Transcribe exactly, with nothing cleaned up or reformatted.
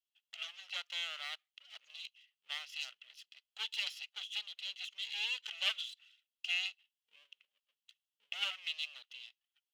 Allow मिल जाता है और आप अपनी वहाँ से हेल्प ले सकते हैं। कुछ ऐसे क्वेश्चन होते हैं जिसमें एक लफ्ज के डुअल मीनिंग होते हैं,